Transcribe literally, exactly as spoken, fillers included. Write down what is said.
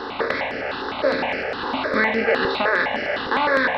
Where did you get the shirt? Ah.